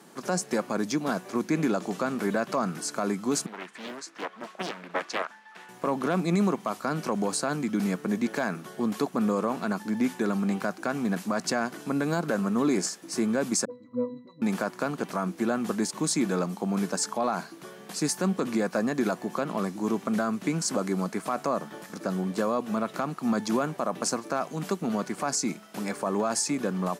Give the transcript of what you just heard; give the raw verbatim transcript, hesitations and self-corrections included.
serta setiap hari Jumat rutin dilakukan readathon sekaligus mereview setiap buku yang dibaca. Program ini merupakan terobosan di dunia pendidikan untuk mendorong anak didik dalam meningkatkan minat baca, mendengar, dan menulis, sehingga bisa juga untuk meningkatkan keterampilan berdiskusi dalam komunitas sekolah. Sistem kegiatannya dilakukan oleh guru pendamping sebagai motivator, bertanggung jawab merekam kemajuan para peserta untuk memotivasi, mengevaluasi, dan melaporkan